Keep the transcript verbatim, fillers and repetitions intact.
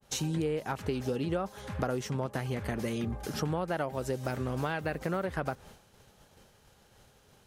چی هفته جاری را برای شما تهیه کرده ایم. شما در آغاز برنامه در کنار خبر